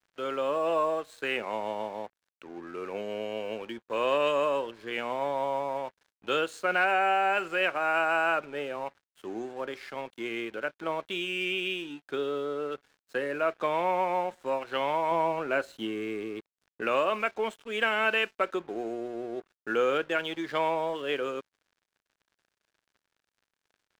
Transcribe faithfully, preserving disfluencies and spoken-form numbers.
de l'océan, tout le long du port géant de Saint-Nazaire à Méan, s'ouvrent les chantiers de l'Atlantique. C'est là qu'en forgeant l'acier, l'homme a construit l'un des paquebots, le dernier du genre et le